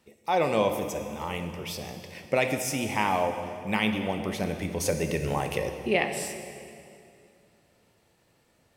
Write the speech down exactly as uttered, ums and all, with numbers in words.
I don't know if it's a nine percent, but I could see how ninety-one percent of people said they didn't like it. Yes.